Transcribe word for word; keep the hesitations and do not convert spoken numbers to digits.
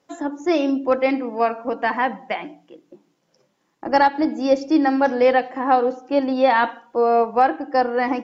सबसे important work होता है बैंक के लिए। अगर आपने जीएसटी नंबर ले रखा है और उसके लिए आप वर्क कर रहे हैं